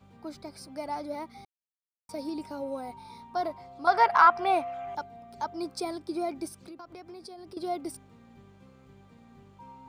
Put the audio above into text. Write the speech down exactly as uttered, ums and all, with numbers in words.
कुछ टेक्स्ट वगैरह जो है सही लिखा हुआ है, पर मगर आपने अप, अपनी चैनल की जो है डिस्क्रिप्शन आपने अपने चैनल की जो है